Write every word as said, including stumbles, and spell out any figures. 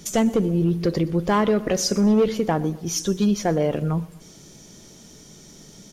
assistente di diritto tributario presso l'Università degli Studi di Salerno.